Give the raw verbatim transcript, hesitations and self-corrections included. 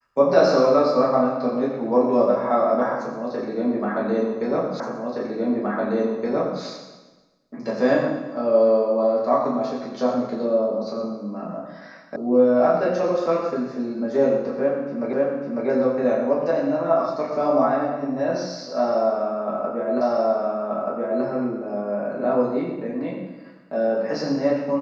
وابدا اسوق لها الصراحه على الانترنت، وبرضه ابيعها ابيعها في المناطق اللي جنبي محليا وكده، في المناطق اللي جنبي محليا وكده. انت فاهم؟ آه واتعاقد مع شركه شحن كده مثلا، وابدا ان شاء الله اشتغل في في المجال. انت فاهم؟ في المجال في المجال ده وكده يعني، وابدا ان انا اختار فئه معينه من الناس، آه، ابيع لها ابيع لها ال- القهوه دي، فاهمني؟ آه، بحيث ان هي تكون